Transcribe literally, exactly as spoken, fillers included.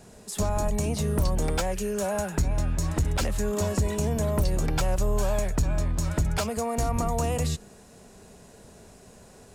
That's why I need you on the regular. And if it wasn't, you know it would never work. Got me going out my way to sh-